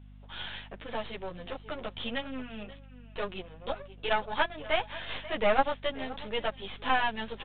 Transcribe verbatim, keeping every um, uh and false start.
에프 사십오는 조금 더 기능적인 운동이라고 하는데 내가 봤을 때는 두 개 다 비슷하면서